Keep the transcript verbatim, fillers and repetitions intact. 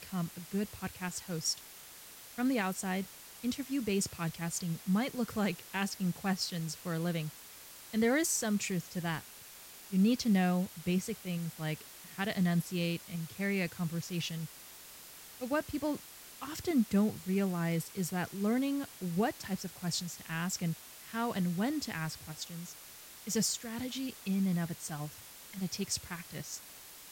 become a good podcast host. From the outside, interview-based podcasting might look like asking questions for a living, and there is some truth to that. You need to know basic things like how to enunciate and carry a conversation. But what people often don't realize is that learning what types of questions to ask and how and when to ask questions is a strategy in and of itself, and it takes practice.